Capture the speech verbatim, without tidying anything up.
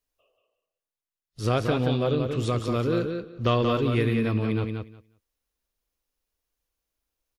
Zaten onların tuzakları dağları yerinden oynat.